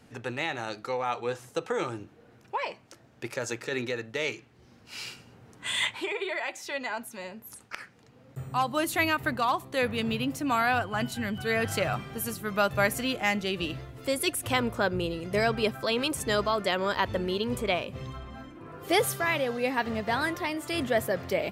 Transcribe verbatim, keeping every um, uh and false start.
the banana go out with the prune. Why? Because it couldn't get a date. Here are your extra announcements. All boys trying out for golf. There will be a meeting tomorrow at lunch in room three oh two. This is for both varsity and J V. Physics Chem Club meeting. There will be a flaming snowball demo at the meeting today. This Friday, we are having a Valentine's Day dress-up day.